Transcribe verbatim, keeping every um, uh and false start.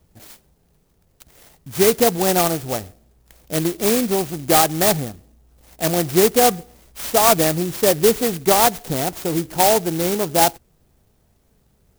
Jacob went on his way, and the angels of God met him. And when Jacob saw them, he said, "This is God's camp." So he called the name of that